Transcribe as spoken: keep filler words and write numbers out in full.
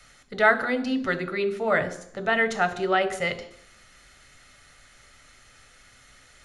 The darker and deeper the green forest, the better Tufty likes it.